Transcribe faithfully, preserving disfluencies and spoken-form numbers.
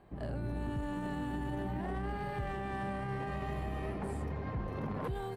Arise, blow